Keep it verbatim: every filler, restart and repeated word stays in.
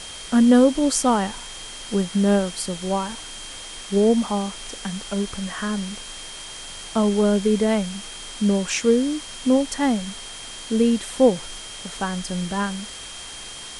A noble sire, with nerves of wire, warm heart and open hand, a worthy dame, nor shrew nor tame, lead forth the phantom band.